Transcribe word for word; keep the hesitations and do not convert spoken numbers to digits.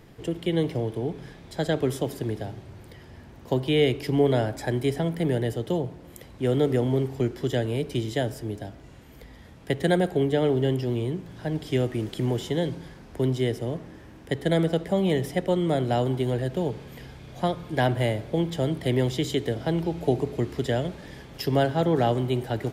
쫓기는 경우도 찾아볼 수 없습니다. 거기에 규모나 잔디 상태 면에서도 여느 명문 골프장에 뒤지지 않습니다. 베트남의 공장을 운영 중인 한 기업인 김모 씨는 본지에서 베트남에서 평일 세 번만 라운딩을 해도 황, 남해, 홍천, 대명 씨씨 등 한국 고급 골프장 주말 하루 라운딩 가격